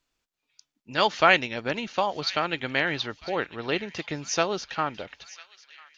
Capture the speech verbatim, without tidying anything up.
No finding of any fault was found in Gomery's report relating to Kinsella's conduct.